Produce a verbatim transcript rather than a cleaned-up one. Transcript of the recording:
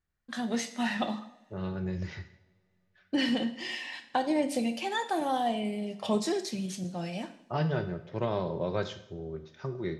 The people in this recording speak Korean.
가고 싶어요. 아, 네네. 아니면 지금 캐나다에 거주 중이신 거예요? 아니요, 아니요. 돌아와가지고 이제 한국에